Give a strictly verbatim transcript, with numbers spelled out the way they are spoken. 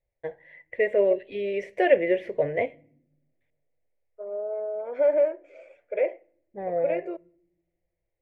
그래서 이 숫자를 믿을 수가 없네. 아, 그래? 어, 어, 그래도